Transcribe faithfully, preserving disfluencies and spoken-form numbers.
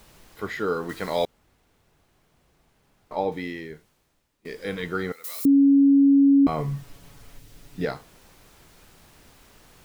for sure we can all all be in agreement about. Um, yeah.